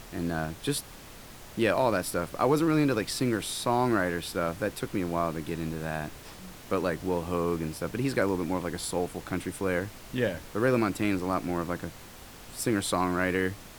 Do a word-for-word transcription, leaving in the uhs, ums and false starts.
and uh, just yeah, all that stuff. I wasn't really into like singer-songwriter stuff. That took me a while to get into that. But like Will Hogue and stuff. But he's got a little bit more of like a soulful country flair. Yeah. But Ray LaMontagne is a lot more of like a singer-songwriter.